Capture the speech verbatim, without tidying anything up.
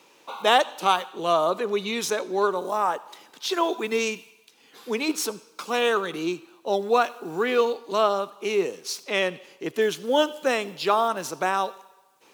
that type love, and we use that word a lot. But you know what we need? We need some clarity on what real love is. And if there's one thing John is about,